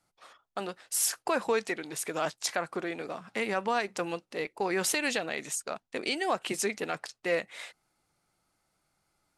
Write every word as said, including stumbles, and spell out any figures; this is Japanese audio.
あの、すっごい吠えてるんですけど、あっちから来る犬が。え、やばいと思って、こう寄せるじゃないですか。でも犬は気づいてなくて、